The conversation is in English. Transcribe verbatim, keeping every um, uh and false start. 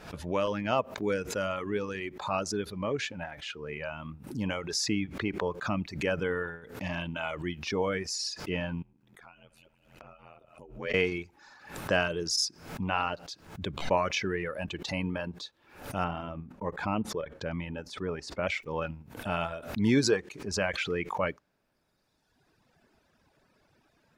welling up with uh, really positive emotion, actually. Um, you know, to see people come together and uh, rejoice in kind of uh, a way that is not debauchery or entertainment um, or conflict. I mean, it's really special. And uh, music is actually quite